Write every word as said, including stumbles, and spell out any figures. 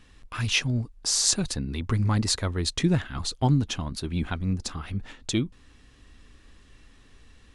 I shall certainly bring my discoveries to the house on the chance of you having the time to